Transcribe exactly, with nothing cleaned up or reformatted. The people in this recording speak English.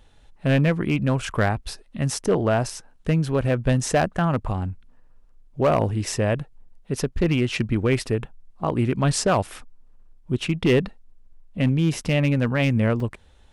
and I never eat no scraps, and still less things what have been sat down upon. Well, he said, it's a pity it should be wasted. I'll eat it myself. Which he did, and me standing in the rain there look,